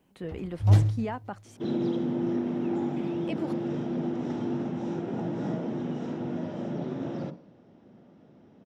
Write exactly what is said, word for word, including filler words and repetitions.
Île-de-France qui a participé. Et pour